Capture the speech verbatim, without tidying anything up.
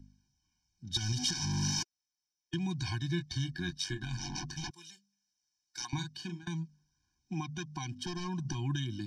ଜାଣିଛ ମୁଁ ଧାଡ଼ିରେ ଠିକରେ ଛିଡ଼ା ହେଉଥିଲି ବୋଲି କାମାକ୍ଷୀ ମ୍ୟାମ୍ ମତେ ପାଞ୍ଚ ରାଉଣ୍ଡ ଦୌଡ଼େଇଲେ।